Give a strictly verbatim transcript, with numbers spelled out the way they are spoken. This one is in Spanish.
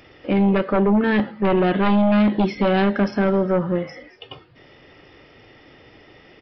en la columna de la reina y se ha casado dos veces.